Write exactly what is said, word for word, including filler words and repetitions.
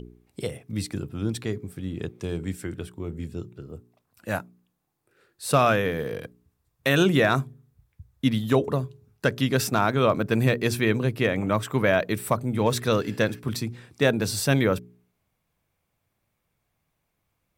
Ja, vi skider på videnskaben, fordi at, øh, vi føler sgu, at vi ved bedre. Ja. Så øh, alle jer idioter, der gik og snakkede om, at den her S V M-regering nok skulle være et fucking jordskred i dansk politik, det er den da så sandelig også.